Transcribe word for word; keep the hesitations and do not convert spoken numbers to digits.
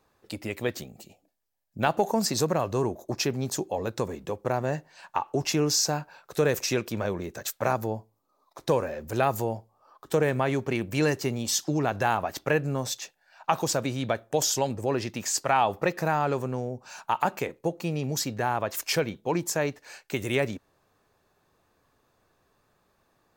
tie kvetinky. Napokon si zobral do rúk učebnicu o letovej doprave a učil sa, ktoré včielky majú lietať vpravo, ktoré vľavo, ktoré majú pri vyletení z úľa dávať prednosť, ako sa vyhýbať poslom dôležitých správ pre kráľovnú a aké pokyny musí dávať včelí policajt, keď riadí